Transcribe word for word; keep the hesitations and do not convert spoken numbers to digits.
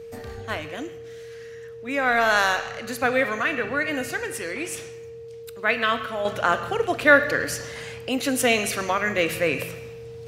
Hi again. We are, uh, just by way of reminder, we're in a sermon series right now called uh, Quotable Characters, Ancient Sayings for Modern Day Faith.